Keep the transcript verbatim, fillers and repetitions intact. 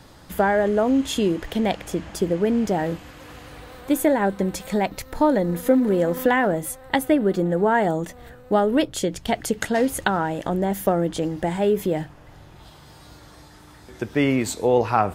via a long tube connected to the window. This allowed them to collect pollen from real flowers, as they would in the wild, while Richard kept a close eye on their foraging behaviour. The bees all have